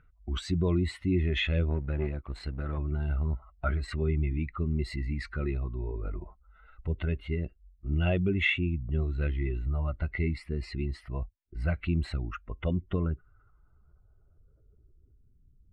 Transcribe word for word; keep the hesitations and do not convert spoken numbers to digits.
Už si bol istý, že šéf ho berie ako seberovného a že svojimi výkonmi si získal jeho dôveru. Po tretie, v najbližších dňoch zažije znova také isté svinstvo, za kým sa už po tomto lete